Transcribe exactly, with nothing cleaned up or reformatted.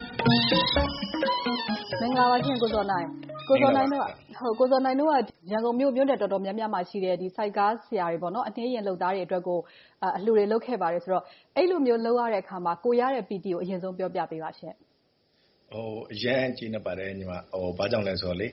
မင်္ဂလာပါရှင်ကိုဇော်နိုင်ကိုဇော်နိုင်တို့ဟုတ်ကိုဇော်နိုင်တို့ကရန်ကုန်မြို့မြို့နယ်တော်တော်များများမှာရှိတဲ့ဒီစိုက်ကားဆရာတွေပေါ့နော်အနှင်းရင်လုပ်သားတွေအတွက်ကိုအလှူတွေလုပ်ခဲ့ပါတယ်ဆိုတော့အဲ့လိုမျိုးလုပ်ရတဲ့အခါမှာကိုရတဲ့ ပီ တီ ကိုအရင်ဆုံးပြောပြပေးပါရှင်ဟိုအရန်ကြီးနေပါတယ်ညီမဟိုဘာကြောင့်လဲဆိုတော့လေ